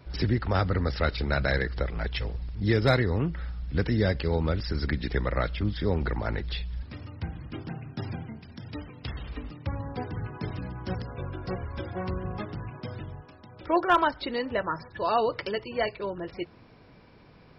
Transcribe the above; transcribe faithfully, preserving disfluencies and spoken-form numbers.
ሲቪክ ማህበር መስራችና ዳይሬክተር ናቸው። የዛሬውን ለጥያቄው መልስ ዝግጅት የመራችው ጽዮን ግርማ ነች። ፕሮግራማችንን ለማስተዋወቅ ለጥያቄው መልስ